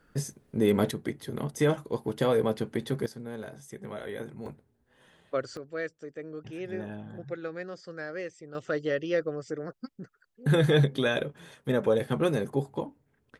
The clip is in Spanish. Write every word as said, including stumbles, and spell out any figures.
Es de Machu Picchu, ¿no? Sí, has escuchado de Machu Picchu, que es una de las siete maravillas del mundo. Por supuesto, y tengo que ir o por La- lo menos una vez, si no fallaría como ser humano. Claro. Mira, por ejemplo, en el Cusco.